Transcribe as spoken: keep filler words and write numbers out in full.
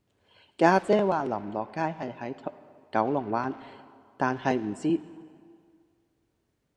家姐話林樂街係喺九龍灣，但係唔知